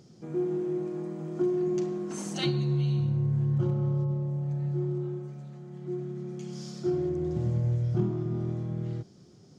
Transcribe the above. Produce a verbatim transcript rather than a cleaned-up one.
Stay with me.